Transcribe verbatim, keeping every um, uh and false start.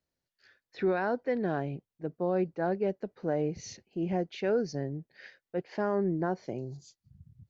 Throughout the night the boy dug at the place he had chosen, but found nothing.